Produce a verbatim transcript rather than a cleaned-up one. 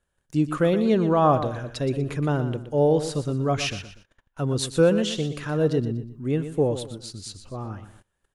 The Ukrainian Rada had taken command of all southern Russia and was furnishing Kaledin reinforcements and supply.